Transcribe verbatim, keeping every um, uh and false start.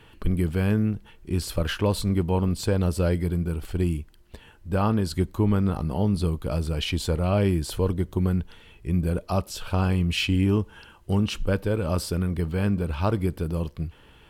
Bin gewesen, ist verschlossen geworden, zehner Seiger in der Früh. Dann ist gekommen an Onsog, also eine Schießerei ist vorgekommen in der Atzheim Schiel und später als einen gewesen der Hargete dorten.